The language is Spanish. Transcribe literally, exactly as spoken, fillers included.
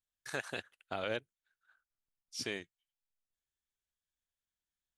A ver, sí.